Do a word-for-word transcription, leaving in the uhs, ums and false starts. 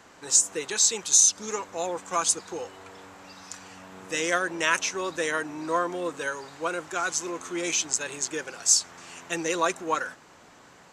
They just seem to scoot all across the pool. They are natural, they are normal, they're one of God's little creations that He's given us. And they like water.